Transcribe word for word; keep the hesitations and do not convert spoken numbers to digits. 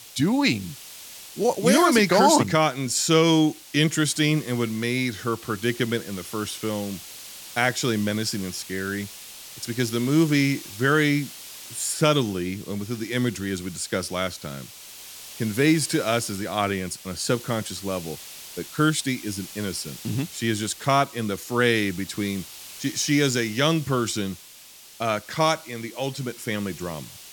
doing? What, where you know what made Kirsty Cotton so interesting and what made her predicament in the first film actually menacing and scary? It's because the movie very subtly, and with the imagery as we discussed last time, conveys to us as the audience on a subconscious level that Kirsty is an innocent. Mm-hmm. She is just caught in the fray between, she, she is a young person uh, caught in the ultimate family drama.